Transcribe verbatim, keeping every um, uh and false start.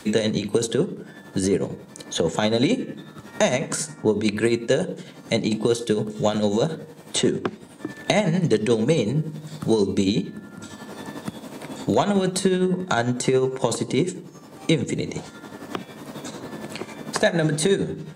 greater and equals to zero. So finally, x will be greater and equals to one over two. And the domain will be one over two until positive infinity. Step number two.